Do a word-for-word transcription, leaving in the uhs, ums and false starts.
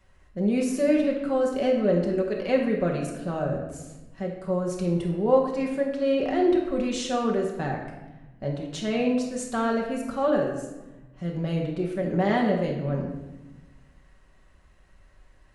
The new suit had caused Edwin to look at everybody's clothes, had caused him to walk differently and to put his shoulders back, and to change the style of his collars, had made a different man of Edwin.